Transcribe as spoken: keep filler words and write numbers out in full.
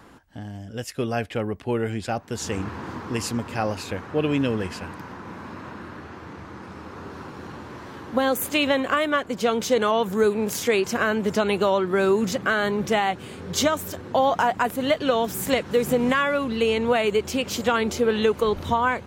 Uh, let's go live to our reporter who's at the scene, Lisa McAllister. What do we know, Lisa? Well, Stephen, I'm at the junction of Roden Street and the Donegal Road, and uh, just all, uh, as a little off slip, there's a narrow laneway that takes you down to a local park.